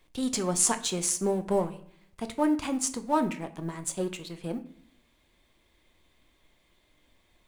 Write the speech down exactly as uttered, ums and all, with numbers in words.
Peter was such a small boy that one tends to wonder at the man's hatred of him.